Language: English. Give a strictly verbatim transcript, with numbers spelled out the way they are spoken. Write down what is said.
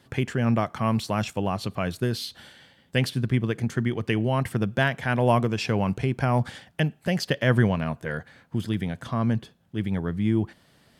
patreon.com slash philosophize this. Thanks to the people that contribute what they want for the back catalog of the show on PayPal. And thanks to everyone out there who's leaving a comment, leaving a review,